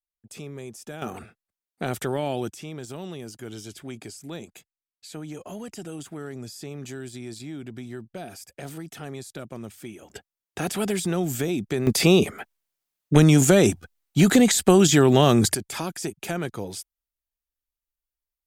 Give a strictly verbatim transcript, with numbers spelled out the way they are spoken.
teammates down. After all, a team is only as good as its weakest link, so you owe it to those wearing the same jersey as you to be your best every time you step on the field. That's why there's no vape in team. When you vape, you can expose your lungs to toxic chemicals